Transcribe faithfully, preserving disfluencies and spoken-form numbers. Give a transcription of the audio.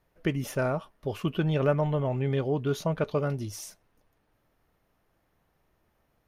Pélissard, pour soutenir l'amendement numéro deux cent quatre-vingt-dix.